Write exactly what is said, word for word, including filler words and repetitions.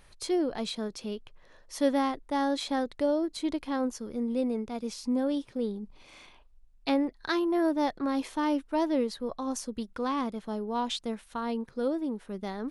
two I shall take, so that thou shalt go to the council in linen that is snowy clean. And I know that my five brothers will also be glad if I wash their fine clothing for them.